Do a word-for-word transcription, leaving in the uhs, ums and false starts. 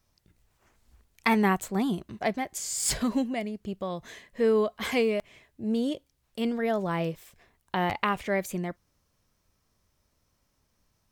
And that's lame. I've met so many people who I meet in real life uh, after I've seen their